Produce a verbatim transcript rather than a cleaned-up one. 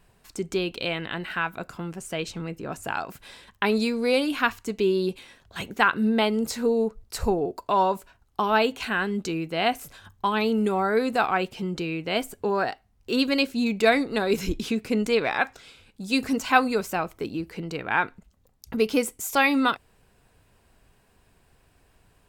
to dig in and have a conversation with yourself. And you really have to be like that mental talk of, I can do this. I know that I can do this. Or even if you don't know that you can do it, you can tell yourself that you can do it. Because so much